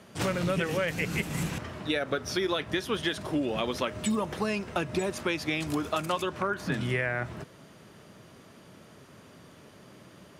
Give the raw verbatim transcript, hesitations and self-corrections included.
went another way. Yeah, but see, like, this was just cool. I was like, dude, I'm playing a Dead Space game with another person. Yeah.